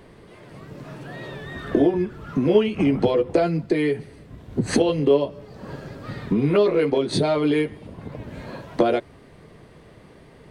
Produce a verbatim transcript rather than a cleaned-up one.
Un muy importante fondo no reembolsable para